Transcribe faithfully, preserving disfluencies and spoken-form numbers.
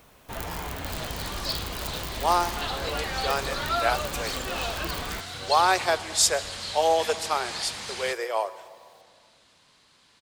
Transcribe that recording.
Why have you done it that way? Why have you set all the times the way they are?